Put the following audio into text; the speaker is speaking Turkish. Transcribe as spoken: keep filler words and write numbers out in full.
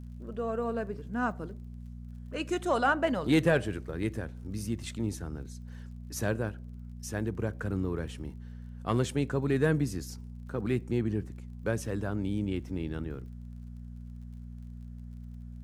Bu doğru olabilir. Ne yapalım? E kötü olan ben olayım. Yeter çocuklar, yeter. Biz yetişkin insanlarız. Serdar, sen de bırak karınla uğraşmayı. Anlaşmayı kabul eden biziz. Kabul etmeyebilirdik. Ben Selda'nın iyi niyetine inanıyorum.